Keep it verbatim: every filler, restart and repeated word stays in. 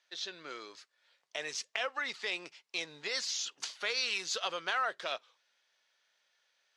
move, and it's everything in this phase of America